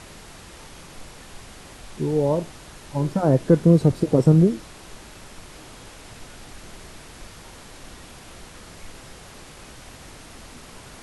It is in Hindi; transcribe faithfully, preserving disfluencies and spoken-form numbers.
तो और कौन सा एक्टर तुम्हें सबसे पसंद है?